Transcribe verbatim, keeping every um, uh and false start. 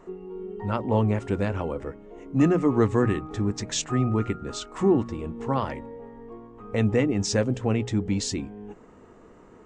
Not long after that, however, Nineveh reverted to its extreme wickedness, cruelty, and pride. And then in seven twenty-two B C,